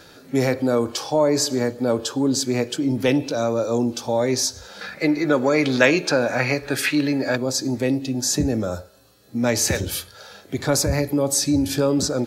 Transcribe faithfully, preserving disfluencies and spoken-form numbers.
We had no toys, we had no tools, we had to invent our own toys. And in a way, later, I had the feeling I was inventing cinema myself, because I had not seen films until